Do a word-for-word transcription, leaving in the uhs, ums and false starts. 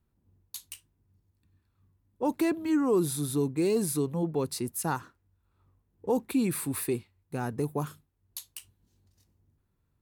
Oke mmiri ozuzo ga-ezo n'ụbọchị taa, oke ifufe ga-adịkwa.